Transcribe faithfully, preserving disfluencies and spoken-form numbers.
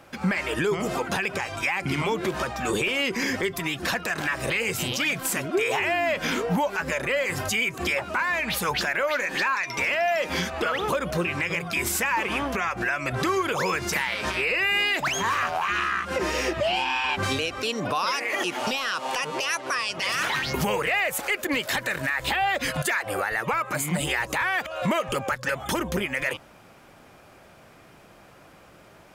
मैंने लोगों को भड़का दिया कि मोटू पतलू ही इतनी खतरनाक रेस जीत सकती है। वो अगर रेस जीत के पाँच सौ करोड़ ला दे तो फुरफुरी नगर की सारी प्रॉब्लम दूर हो जाएगी। लेकिन बॉस, इसमें आपका क्या फायदा? वो रेस इतनी खतरनाक है, जाने वाला वापस नहीं आता। मोटू पतलू फुरफुरी नगर